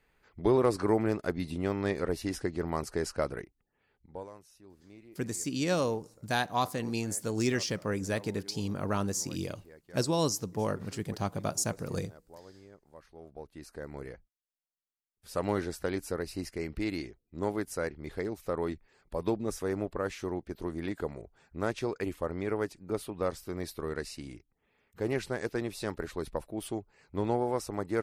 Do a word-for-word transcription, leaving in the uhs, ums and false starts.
был разгромлен объединенной российско-германской эскадрой. For the C E O, that often means the leadership or executive team around the C E O, as well as the board, which we can talk about separately. В самой же столице Российской империи новый царь Михаил второй, подобно своему пращуру Петру Великому, начал реформировать государственный строй России. Конечно, это не всем пришлось по вкусу, но нового самодержца